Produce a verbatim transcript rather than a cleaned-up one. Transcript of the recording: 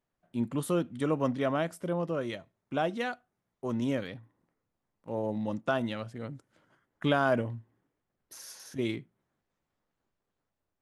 Incluso yo lo pondría más extremo todavía. Playa o nieve. O montaña, básicamente. Claro, sí.